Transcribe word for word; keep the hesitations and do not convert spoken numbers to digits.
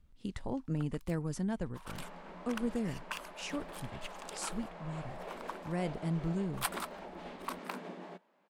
He told me that there was another river, over there, short-footed, sweet water, red and blue.